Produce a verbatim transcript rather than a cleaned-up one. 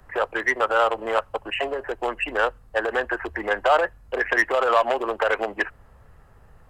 Discuția privind aderarea României la spațiul Schengen se conține elemente suplimentare referitoare la modul în care vom discuta